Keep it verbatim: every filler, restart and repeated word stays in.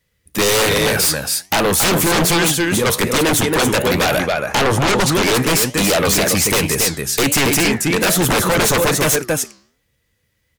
T M S, a los influencers y a los que tienen su cuenta privada, a los nuevos clientes y a los existentes. A T and T le da sus mejores ofertas